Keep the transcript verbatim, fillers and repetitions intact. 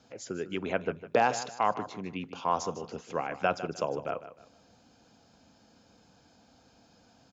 so that we have the best opportunity possible to thrive. That's what it's all about.